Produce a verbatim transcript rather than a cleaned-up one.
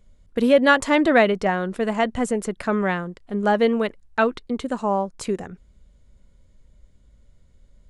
But he had not time to write it down, for the head peasants had come round, and Levin went out into the hall to them.